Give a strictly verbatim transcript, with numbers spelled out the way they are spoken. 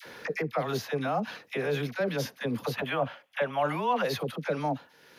par le Sénat. Et résultat, eh bien, c'était une procédure tellement lourde et surtout tellement